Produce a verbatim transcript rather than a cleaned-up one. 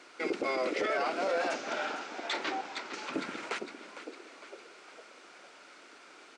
Uh, yeah, I know that.